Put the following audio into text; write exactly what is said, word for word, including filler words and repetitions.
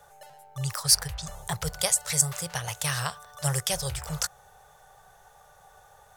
Microscopie, un podcast présenté par la Cara dans le cadre du contrat